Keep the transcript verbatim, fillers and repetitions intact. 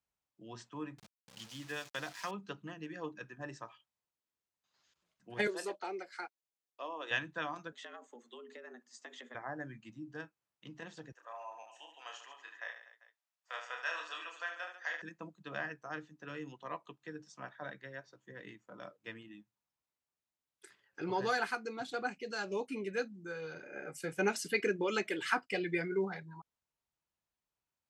وstory جديدة، فلأ حاول تقنعني بيها وتقدّمها لي صح. أيوه وتخلّي بالضبط، عندك حق. آه، يعني أنت لو عندك شغف وفضول كده إنك تستكشف العالم الجديد ده، أنت نَفْسك هتبقى مبسوط ومشدود للحاجة. ف فده the wheel of time ده من الحاجات اللي أنت ممكن تبقى قاعد عارف أنت اللي هو إيه، مترقب كده تسمع الحلقة الجاية هيحصل فيها إيه، فلأ جميل يعني. الموضوع إلى حدٍ ما شبه كده The Walking Dead في في نَفْس فكرة باقول لك الحبكة اللي بيعملوها يعني.